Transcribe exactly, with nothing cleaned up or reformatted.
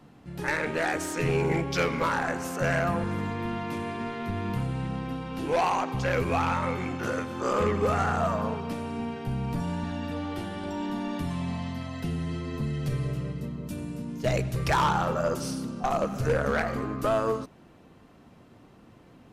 And I sing to myself, what a wonderful world. The colors of the rainbow